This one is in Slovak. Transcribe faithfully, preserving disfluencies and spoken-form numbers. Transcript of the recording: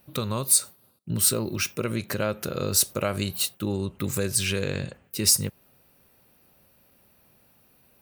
Tú noc musel už prvýkrát spraviť tú, tú vec, že tesne